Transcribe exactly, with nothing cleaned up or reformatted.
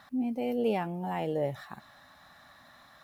ไม่ได้เลี้ยงอะไรเลยค่ะ